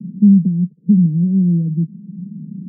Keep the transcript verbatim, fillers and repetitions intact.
back to my early education.